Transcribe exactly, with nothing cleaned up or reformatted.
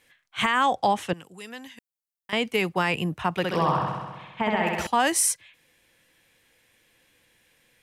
how often women who made their way in public life had a close